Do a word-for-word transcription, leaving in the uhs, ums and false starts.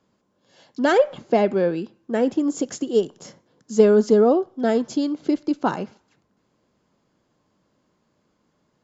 nine February nineteen sixty eight zero zero nineteen fifty five